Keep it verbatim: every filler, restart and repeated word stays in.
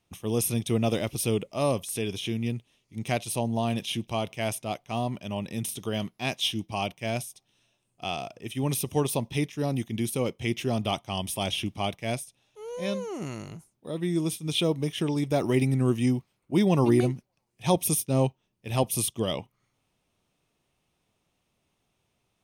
for listening to another episode of State of the Shunion. You can catch us online at shoe podcast dot com and on Instagram at shoe podcast. Uh, if you want to support us on Patreon, you can do so at patreon dot com slash shoe podcast. And mm. wherever you listen to the show, make sure to leave that rating and review. We want to read them. It helps us know. It helps us grow.